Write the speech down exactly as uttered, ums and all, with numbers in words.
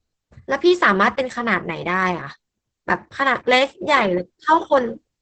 แล้วพี่สามารถเป็นขนาดไหนได้อะแบบขนาดเล็กใหญ่หรือเท่าคน